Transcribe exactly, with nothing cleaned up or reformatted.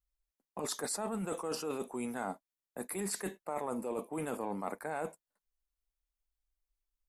Els que saben de cosa de cuinar, aquells que et parlen de la cuina del mercat...